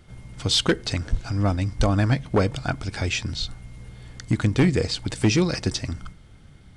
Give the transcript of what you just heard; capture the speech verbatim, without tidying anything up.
for scripting and running dynamic web applications. You can do this with visual editing